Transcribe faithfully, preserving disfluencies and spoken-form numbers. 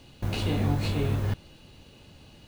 โอเคโอเค